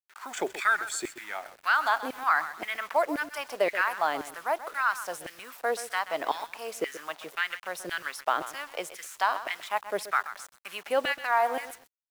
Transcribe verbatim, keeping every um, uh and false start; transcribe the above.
crucial part of C P R. Well, not anymore. In an important update to their guidelines, the Red Cross says the new first step in all cases in which you find a person unresponsive is to stop and check for sparks. If you peel back their eyelids,